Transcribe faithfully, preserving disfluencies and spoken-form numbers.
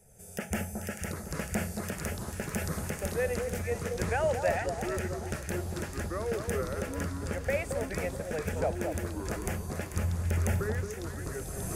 So then as you begin to develop that, your bass will begin to play the shuffle.